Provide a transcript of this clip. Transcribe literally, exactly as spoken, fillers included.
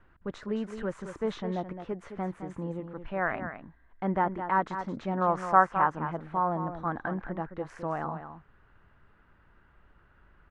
which leads to a suspicion that the kids' fences needed repairing, and that the Adjutant General's sarcasm had fallen upon unproductive soil.